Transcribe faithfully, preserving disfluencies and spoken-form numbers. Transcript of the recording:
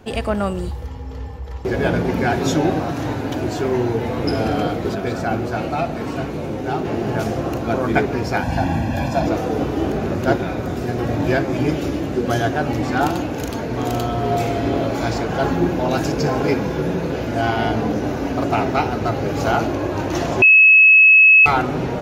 di ekonomi. Jadi ada tiga isu, isu uh, desa wisata, desa wisata, dan produk desa, desa satu produk yang kemudian ini diupayakan bisa menghasilkan pola jejaring dan tertata antar desa.